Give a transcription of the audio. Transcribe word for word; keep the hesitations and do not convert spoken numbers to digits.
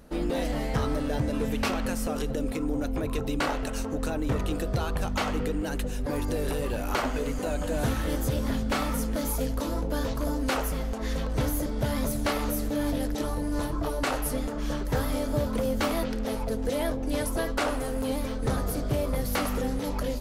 Ամելանը լովի ճակա սաղի դեմքին մունակ մեկ է դիմակը ու քանի երկին կտակը արի գնանք մեր տեղերը ամպերի տակը Ռեցինա պենց պեսի կոմպա կոմիցին Высыпаясь фэнс в электронном омуте А его привет, это бред не знакомый мне Но теперь на всю страну кричит